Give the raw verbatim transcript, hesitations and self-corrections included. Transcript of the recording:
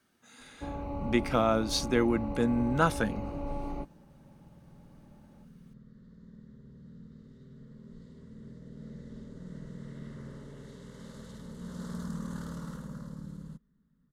because there would have been nothing.